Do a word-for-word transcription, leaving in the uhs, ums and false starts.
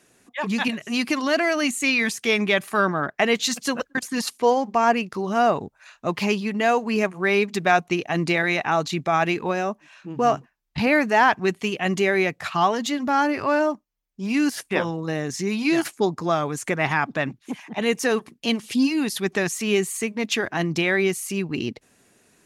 Yes. You can you can literally see your skin get firmer, and it just delivers this full body glow. Okay, you know we have raved about the Undaria algae body oil. Mm-hmm. Well, pair that with the Undaria collagen body oil. Youthful, yeah. Liz. Your youthful yeah. glow is going to happen, and it's uh, infused with Osea's signature Undaria seaweed.